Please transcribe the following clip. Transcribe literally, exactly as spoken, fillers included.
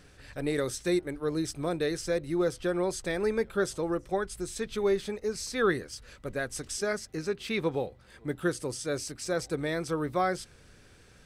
A NATO statement released Monday said U S General Stanley McChrystal reports the situation is serious, but that success is achievable. McChrystal says success demands a revised